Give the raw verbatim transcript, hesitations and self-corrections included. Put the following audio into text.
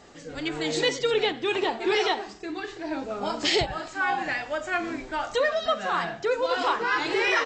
When you finish. Miss, do it again. Do it again. Do it again. It's too much now, though. What time is it? What time have we got? Do it one more time. Do it one more time.